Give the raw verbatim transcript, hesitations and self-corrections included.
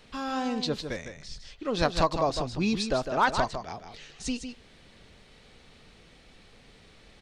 kinds of things. You don't just have to talk about some weave stuff that I talk about. See,